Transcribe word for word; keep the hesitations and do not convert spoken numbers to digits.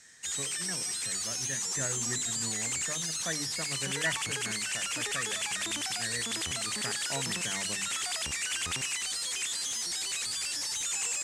But you know what it says, like, you don't go with the norm. So I'm going to play you some of the lesser known tracks. I say lesser known because they're every single track on this album.